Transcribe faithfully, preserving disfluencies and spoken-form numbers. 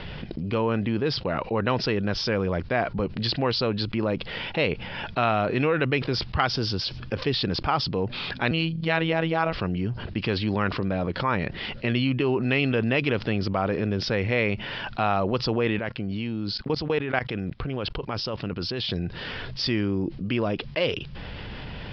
go and do this route, or don't say it necessarily like that, but just more so just be like, hey, uh, in order to make this process as efficient as possible, I need yada, yada, yada from you because you learned from the other client. And you do name the negative things about it and then say, hey, uh, what's a way that I can use, what's a way that I can pretty much put myself in a position to be like, hey,